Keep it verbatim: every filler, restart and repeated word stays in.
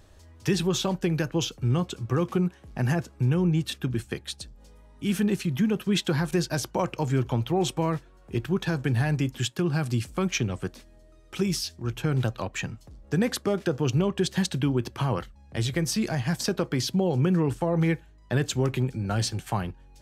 This was something that was not broken and had no need to be fixed. Even if you do not wish to have this as part of your controls bar, it would have been handy to still have the function of it. Please return that option. The next bug that was noticed has to do with power. As you can see, I have set up a small mineral farm here and it's working nice and fine.